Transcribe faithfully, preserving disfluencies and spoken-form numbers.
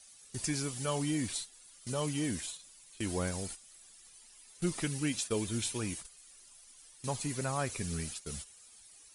"It is of no use, no use," she wailed. "Who can reach those who sleep? Not even I can reach them."